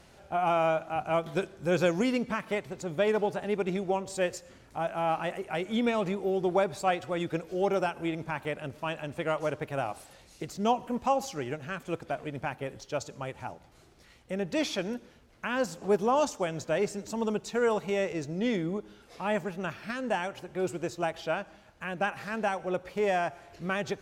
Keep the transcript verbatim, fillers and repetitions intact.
Uh, uh, uh, the, there's a reading packet that's available to anybody who wants it. Uh, uh, I, I emailed you all the websites where you can order that reading packet and, find, and figure out where to pick it up. It's not compulsory. You don't have to look at that reading packet. It's just it might help. In addition, as with last Wednesday, since some of the material here is new, I have written a handout that goes with this lecture, and that handout will appear magically